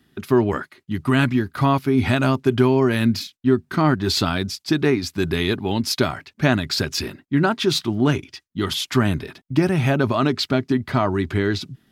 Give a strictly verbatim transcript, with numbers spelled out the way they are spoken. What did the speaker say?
For work, you grab your coffee, head out the door, and your car decides today's the day it won't start. Panic sets in. You're not just late, you're stranded. Get ahead of unexpected car repairs